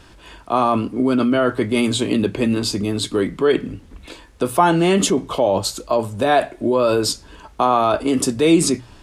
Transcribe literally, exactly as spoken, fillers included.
um, when America gains her independence against Great Britain. The financial cost of that was, uh, in today's